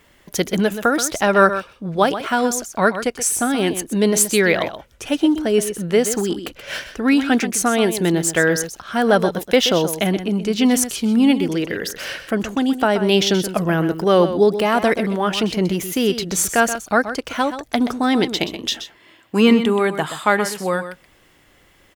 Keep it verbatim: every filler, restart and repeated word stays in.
It's in the first ever White House Arctic Science Ministerial, taking place this week. three hundred science ministers, high-level officials, and indigenous community leaders from twenty-five nations around the globe will gather in Washington, D C to discuss Arctic health and climate change. We endured the hardest work